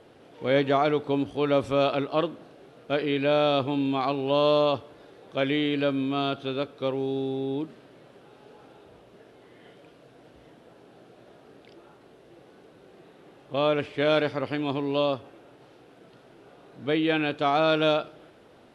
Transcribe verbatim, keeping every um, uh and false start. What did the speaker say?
ويجعلكم خلفاء الأرض أإله مع الله قليلا ما تذكرون. قال الشارح رحمه الله: بين تعالى